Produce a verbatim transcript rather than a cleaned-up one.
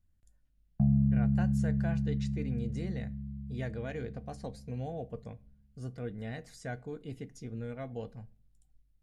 Ротация каждые четыре недели, я говорю это по собственному опыту, затрудняет всякую эффективную работу.